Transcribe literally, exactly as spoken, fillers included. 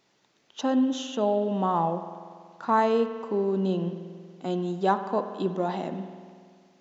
Chen Show Mao, Kai Kuning and Yaacob Ibrahim.